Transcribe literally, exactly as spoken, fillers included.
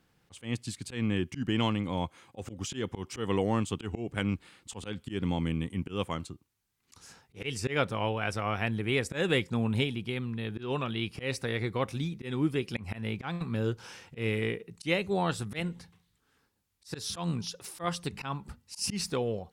fans, de skal tage en uh, dyb indånding og, og fokusere på Trevor Lawrence, og det håb, han trods alt giver dem om en, en bedre fremtid. Helt sikkert, og altså, han leverer stadigvæk nogle helt igennem vidunderlige kaster. Jeg kan godt lide den udvikling, han er i gang med. Uh, Jaguars vandt sæsonens første kamp sidste år